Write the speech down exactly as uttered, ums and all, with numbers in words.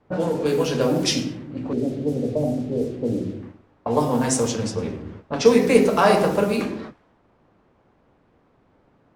ono koje može da uči i koji može da pamti to stvorenje. Allahu najsavršenije stvorenje. Znači ovi pet ajeta prvi